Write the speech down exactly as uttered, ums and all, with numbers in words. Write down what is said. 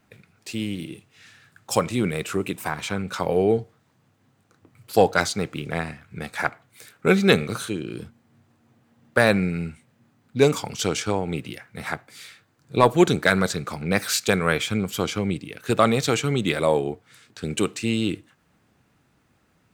ที่คนที่อยู่ในธุรกิจแฟชั่นเขาโฟกัสในปีหน้านะครับเรื่องที่หนึ่งก็คือเป็นเรื่องของโซเชียลมีเดียนะครับเราพูดถึงการมาถึงของ next generation of social media คือตอนนี้โซเชียลมีเดียเราถึงจุดที่